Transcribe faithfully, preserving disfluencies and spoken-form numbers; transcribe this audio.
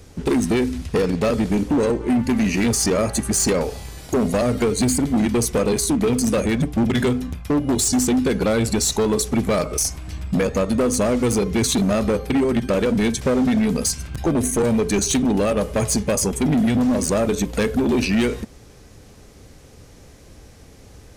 três D, realidade virtual e inteligência artificial, com vagas distribuídas para estudantes da rede pública ou bolsistas integrais de escolas privadas. Metade das vagas é destinada prioritariamente para meninas, como forma de estimular a participação feminina nas áreas de tecnologia